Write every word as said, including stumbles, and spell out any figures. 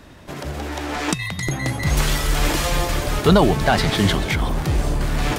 轮到我们大显身手的时候，